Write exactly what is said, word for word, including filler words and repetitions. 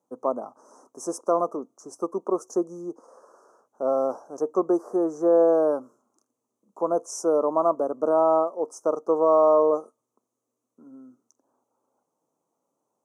vypadá. Ty jsi ptal na tu čistotu prostředí. Řekl bych, že konec Romana Berbera odstartoval